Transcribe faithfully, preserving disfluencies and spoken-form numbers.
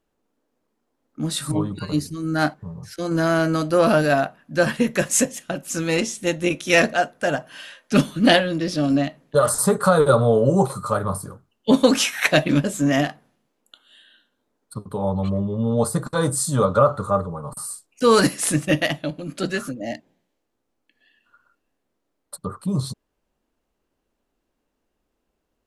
もしそういうこ本当にとです。そんな、うん。そんなあのドアが誰か発明して出来上がったらどうなるんでしょうね。いや、世界はもう大きく変わりますよ。大きく変わりますね。ちょっとあの、もう、もうもう世界秩序はガラッと変わると思います。そうですね。本当ですね。ちょっと不謹慎